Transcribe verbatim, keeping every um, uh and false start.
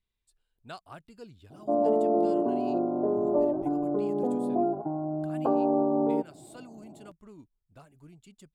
నా ఆర్టికల్ ఎలా ఉందని చెప్తారోనని ఊపిరి బిగపట్టి ఎదురుచూశాను, కానీ నేనస్సలు ఊహించనప్పుడు దాని గురించి చెప్పారు.